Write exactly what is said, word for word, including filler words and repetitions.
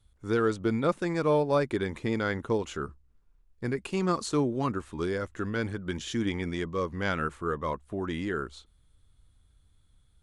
There has been nothing at all like it in canine culture, and it came out so wonderfully after men had been shooting in the above manner for about forty years.